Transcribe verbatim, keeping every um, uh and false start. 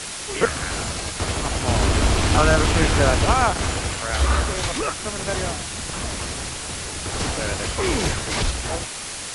I'll never push that. Ah! Crap. Coming to